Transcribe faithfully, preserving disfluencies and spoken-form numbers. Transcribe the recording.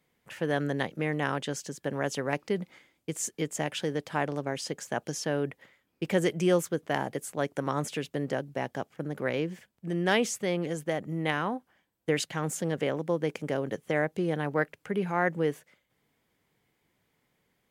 for them, The Nightmare Now Just Has Been Resurrected. It's it's actually the title of our sixth episode because it deals with that. It's like the monster's been dug back up from the grave. The nice thing is that now there's counseling available. They can go into therapy, and I worked pretty hard with